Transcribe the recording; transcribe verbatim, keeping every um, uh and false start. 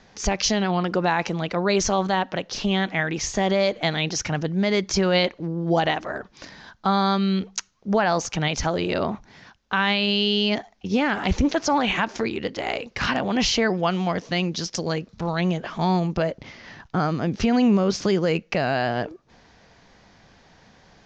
section. I want to go back and like erase all of that, but I can't. I already said it and I just kind of admitted to it. Whatever. Um, what else can I tell you? I, yeah, I think that's all I have for you today. God, I want to share one more thing just to like bring it home, but um, I'm feeling mostly like, uh,